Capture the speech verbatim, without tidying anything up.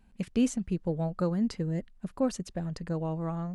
If decent people won't go into it, of course it's bound to go all wrong.